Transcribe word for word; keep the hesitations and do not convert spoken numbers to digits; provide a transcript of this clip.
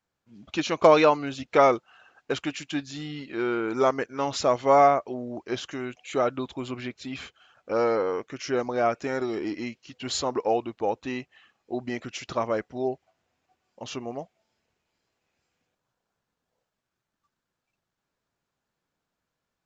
Question carrière musicale, est-ce que tu te dis euh, là maintenant ça va ou est-ce que tu as d'autres objectifs euh, que tu aimerais atteindre et, et qui te semblent hors de portée ou bien que tu travailles pour en ce moment?